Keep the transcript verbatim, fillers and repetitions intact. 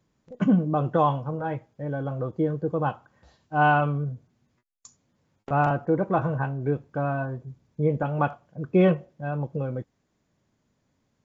bằng tròn hôm nay. Đây là lần đầu tiên tôi có mặt. À, và tôi rất là hân hạnh được uh, nhìn tận mặt anh Kiên, uh, một người mà